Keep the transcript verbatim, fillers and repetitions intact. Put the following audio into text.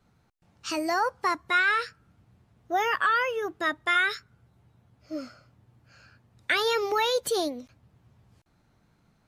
Hello, Papa. Where are you, Papa? I am waiting.